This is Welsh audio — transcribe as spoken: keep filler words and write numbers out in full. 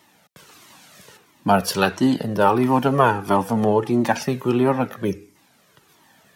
Mae'r teledu yn dal i fod yma fel fy mod i'n gallu gwylio rygbi.